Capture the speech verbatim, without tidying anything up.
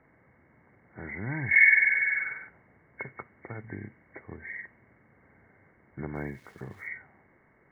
Знаешь, как падает дождь на мои крыши.